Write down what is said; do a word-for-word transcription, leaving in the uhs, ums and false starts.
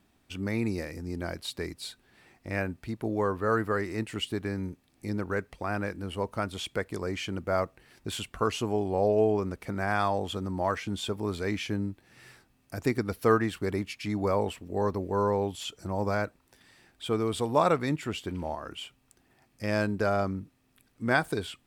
mania in the United States, and people were very, very interested in, in the Red Planet, and there's all kinds of speculation about this is Percival Lowell and the canals and the Martian civilization. I think in the thirties we had H G Wells' War of the Worlds and all that. So there was a lot of interest in Mars. And um, Mathis